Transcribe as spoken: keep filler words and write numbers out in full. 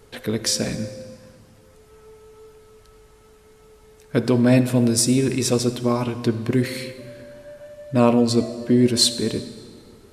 werkelijk zijn. Het domein van de ziel is als het ware de brug naar onze pure spirit,